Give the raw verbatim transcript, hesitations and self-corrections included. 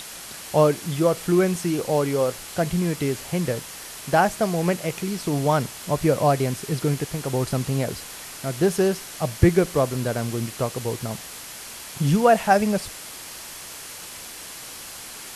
or your fluency or your continuity is hindered, that's the moment at least one of your audience is going to think about something else. Now this is a bigger problem that I'm going to talk about now. You are having a